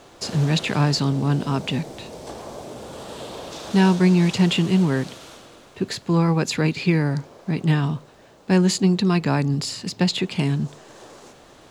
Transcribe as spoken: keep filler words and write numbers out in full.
And rest your eyes on one object. Now bring your attention inward to explore what's right here, right now, by listening to my guidance as best you can,